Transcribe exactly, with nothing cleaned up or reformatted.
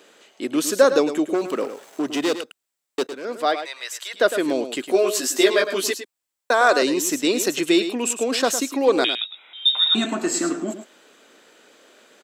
e do cidadão que o comprou. O diretor Wagner Mesquita afirmou que com o sistema é possível evitar a incidência de veículos com chassi clonado. Acontecendo com